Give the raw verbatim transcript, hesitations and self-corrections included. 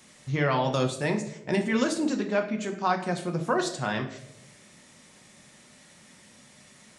hear all those things. And if you're listening to the Gut Future podcast for the first time,